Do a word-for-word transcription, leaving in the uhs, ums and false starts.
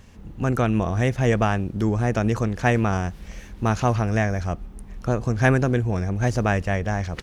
มันก่อนหมอให้พยาบาลดูให้ตอนที่คนไข้มามาเข้าครั้งแรกเลยครับก็คนไข้ไม่ต้องเป็นห่วงนะครับคนไข้สบายใจได้ครับ